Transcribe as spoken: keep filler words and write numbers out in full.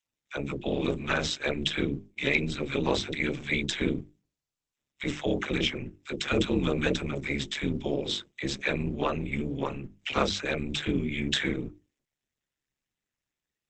and the ball of mass m two gains a velocity of v two. Before collision, the total momentum of these two balls is m one u one plus m two u two.